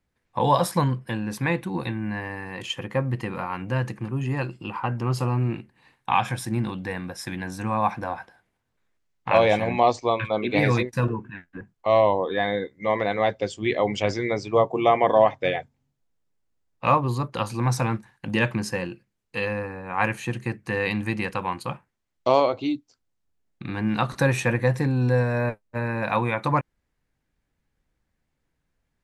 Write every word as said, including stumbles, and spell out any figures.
هو اصلا اللي سمعته ان الشركات بتبقى عندها تكنولوجيا لحد مثلا عشر سنين قدام، بس بينزلوها واحدة واحدة اه يعني هم علشان اصلا يبيعوا مجهزين. ويكسبوا كده. اه يعني نوع من انواع التسويق، او مش عايزين ينزلوها كلها مره واحده يعني. اه بالظبط. اصل مثلا ادي لك مثال، آه عارف شركة آه انفيديا طبعا، صح؟ اه اكيد. من اكتر الشركات ال- آه او يعتبر